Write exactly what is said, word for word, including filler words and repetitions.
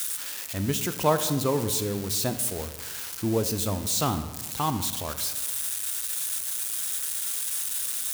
And Mister Clarkson's overseer was sent for, who was his own son, Thomas Clarkson.